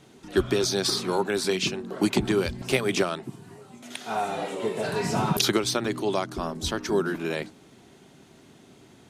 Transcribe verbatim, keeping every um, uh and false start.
your business, your organization. We can do it. Can't we, John? Uh, get that design. So go to Sunday Cool dot com. Start your order today.